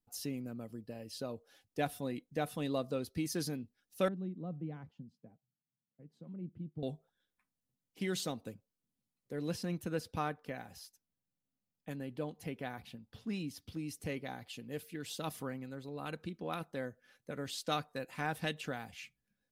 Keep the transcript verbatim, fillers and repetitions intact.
seeing them every day. So definitely, definitely love those pieces. And thirdly, love the action step, right? So many people hear something, they're listening to this podcast and they don't take action. Please, please take action. If you're suffering, and there's a lot of people out there that are stuck, that have head trash,